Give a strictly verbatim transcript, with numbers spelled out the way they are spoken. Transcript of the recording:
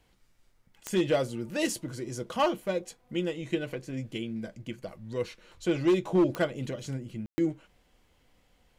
synergizes with this because it is a card effect, meaning that you can effectively gain that, give that rush. So it's really cool kind of interaction that you can do.